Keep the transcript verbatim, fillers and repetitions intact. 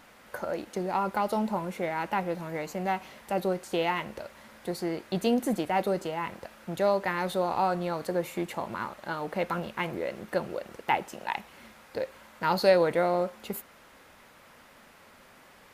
可以，就是啊，高中同学啊、大学同学现在在做接案的，就是已经自己在做接案的，你就跟他说哦，你有这个需求吗？呃，我可以帮你案源更稳的带进来，对，然后所以我就去。